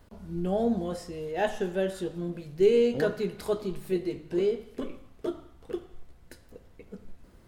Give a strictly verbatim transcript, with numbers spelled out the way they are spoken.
Non, moi c'est à cheval sur mon bidet, quand ouais. il trotte il fait des P.